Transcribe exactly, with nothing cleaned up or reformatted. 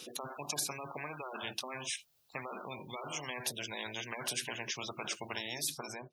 que está acontecendo na comunidade. Então, a gente tem vários métodos, né? Um dos métodos que a gente usa para descobrir isso, por exemplo,